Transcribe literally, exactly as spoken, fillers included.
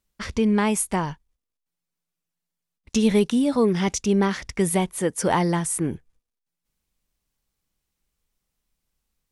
Ach, den Meister. Die Regierung hat die Macht, Gesetze zu erlassen.